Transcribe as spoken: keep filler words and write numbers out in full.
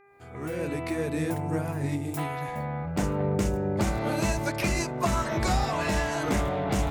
Really get it right.